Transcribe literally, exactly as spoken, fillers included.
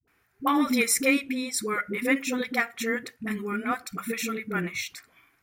All the escapees were eventually captured and were not officially punished.